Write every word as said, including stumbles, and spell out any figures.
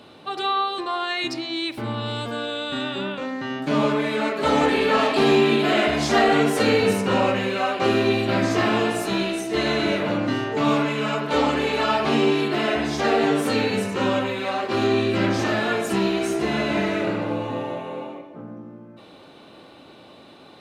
Almighty Father. Gloria, Gloria in excelsis, Gloria in excelsis Deo. Gloria, Gloria in excelsis, Gloria in excelsis Deo.